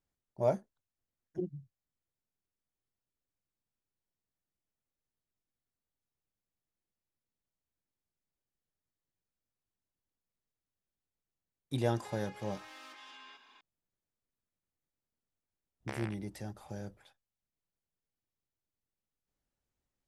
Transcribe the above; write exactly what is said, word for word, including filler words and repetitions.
Ouais. Il est incroyable, ouais. Dune, il était incroyable.